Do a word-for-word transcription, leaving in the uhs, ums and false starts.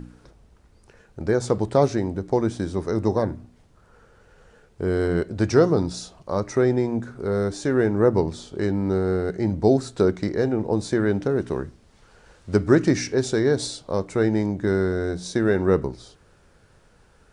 And they are sabotaging the policies of Erdogan. Uh, the Germans are training uh, Syrian rebels in, uh, in both Turkey and in, on Syrian territory. The British S A S are training uh, Syrian rebels.